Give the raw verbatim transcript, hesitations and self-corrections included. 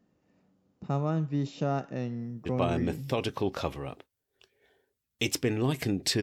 Pawan Vishal and by a methodical cover-up. It's been likened to